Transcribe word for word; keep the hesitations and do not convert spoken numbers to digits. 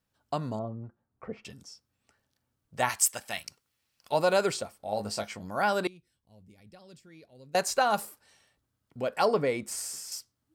among Christians. That's the thing. All that other stuff, all the sexual morality, all the idolatry, all of that stuff, what elevates